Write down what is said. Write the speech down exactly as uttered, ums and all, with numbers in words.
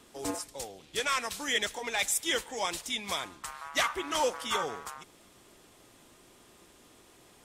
Oh, you're not a brain, you're coming like Scarecrow and Tin Man. Yeah, Pinocchio.